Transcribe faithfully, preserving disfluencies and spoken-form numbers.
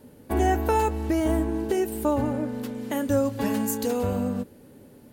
Never been before and opens door.